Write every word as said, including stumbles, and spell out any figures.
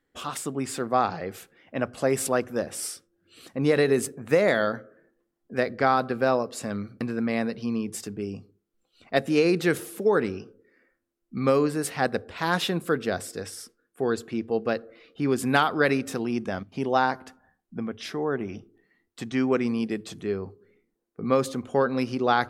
possibly survive in a place like this. And yet it is there that God develops him into the man that he needs to be. At the age of forty, Moses had the passion for justice for his people, but he was not ready to lead them. He lacked the maturity to do what he needed to do. But most importantly, he lacked